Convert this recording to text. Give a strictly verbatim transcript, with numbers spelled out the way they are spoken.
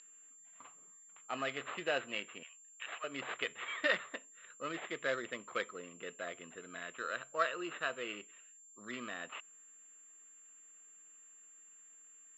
I'm like, it's two thousand eighteen. Let me skip. Let me skip everything quickly and get back into the match, or or at least have a rematch.